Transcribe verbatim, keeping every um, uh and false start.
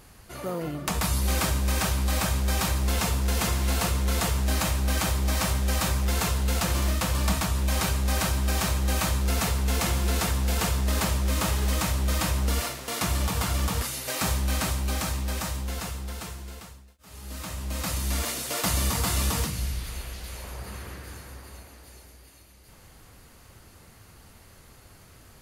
Chlorine.